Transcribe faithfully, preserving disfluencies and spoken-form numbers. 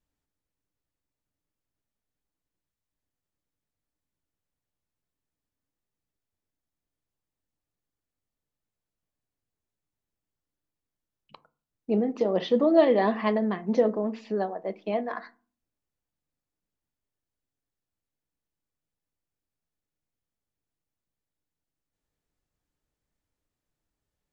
你们九十多个人还能瞒着公司，我的天呐！